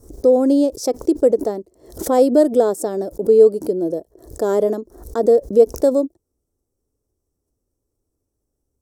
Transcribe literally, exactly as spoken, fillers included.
തോണിയെ ശക്തിപ്പെടുത്താൻ ഫൈബർ ഗ്ലാസാണ് ഉപയോഗിക്കുന്നത്. കാരണം അത് വ്യക്തവും